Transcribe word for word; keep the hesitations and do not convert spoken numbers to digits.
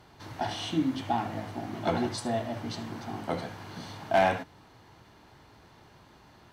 a huge barrier for me, okay. and it's there every single time. Okay. And